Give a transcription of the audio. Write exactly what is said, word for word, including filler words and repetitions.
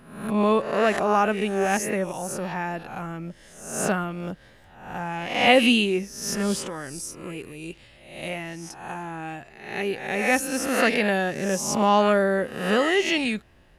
mo- like a lot of the U S, they have also had um, some uh, heavy snowstorms lately. And uh, I, I guess this was like in a in a smaller village, and you